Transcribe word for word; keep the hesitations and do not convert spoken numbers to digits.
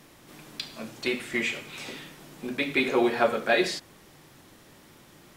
a deep fuchsia. In the big beaker we have a base.